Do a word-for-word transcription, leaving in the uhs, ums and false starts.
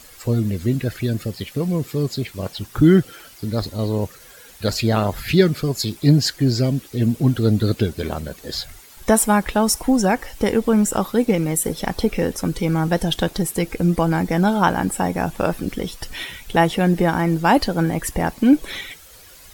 folgende Winter vierundvierzig fünfundvierzig war zu kühl, sodass also das Jahr vierundvierzig insgesamt im unteren Drittel gelandet ist. Das war Klaus Kusak, der übrigens auch regelmäßig Artikel zum Thema Wetterstatistik im Bonner Generalanzeiger veröffentlicht. Gleich hören wir einen weiteren Experten.